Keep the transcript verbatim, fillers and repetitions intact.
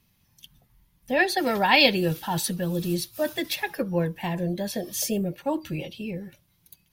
There is a variety of possibilities, but the checkerboard pattern doesn't seem appropriate here.